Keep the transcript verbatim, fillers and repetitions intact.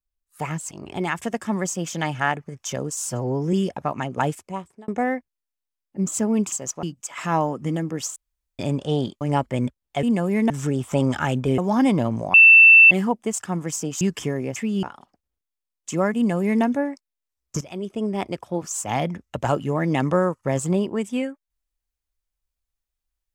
fascinating. And after the conversation I had with Joe solely about my life path number, I'm so interested in how the numbers in eight going up in, you know, you're not everything I do. I want to know more. And I hope this conversation you curious. Do you already know your number? Did anything that Nicole said about your number resonate with you?